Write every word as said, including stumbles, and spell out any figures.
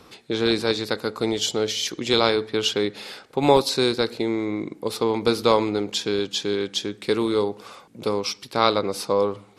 Jeżeli zajdzie taka konieczność, udzielają pierwszej pomocy takim osobom bezdomnym, czy, czy, czy kierują do szpitala na S O R.